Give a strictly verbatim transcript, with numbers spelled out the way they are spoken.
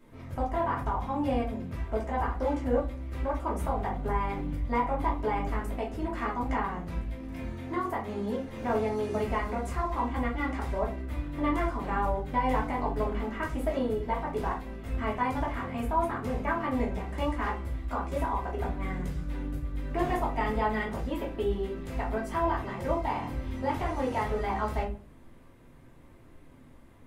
รถกระบะต่อห้องเย็นรถกระบะตู้ทึบรถขนส่งดัดแปลงและรถดัดแปลงตามสเปคที่ลูกค้าต้องการนอกจากนี้เรายังมีบริการรถเช่าพร้อมพนักงานขับรถพนักงานของเราได้รับการอบรมทั้งภาคทฤษฎีและปฏิบัติภายใต้มาตรฐาน ไอ เอส โอ สามหมื่นเก้าพันหนึ่ง อย่างเคร่งครัดก่อนที่จะออกปฏิบัติงานด้วยประสบการณ์ยาวนานกว่ายี่สิบปีกับรถเช่าหลากหลายรูปแบบและการบริการดูแลเอาใจ